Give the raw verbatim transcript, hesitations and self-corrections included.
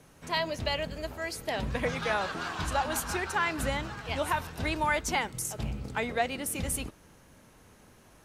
Time was better than the first, though. There you go. So that was two times in. Yes. You'll have three more attempts. Okay. Are you ready to see the sequence?